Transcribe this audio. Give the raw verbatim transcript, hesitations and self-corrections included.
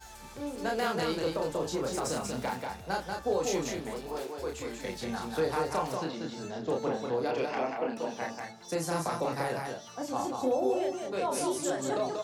嗯，那那样的一个动作基本上是很敏感。那那过去美国因为会去北京啊，所以他照自己只能做不能说，要求台湾不能公开。这次他把公开了，而且是国务院主动批准的。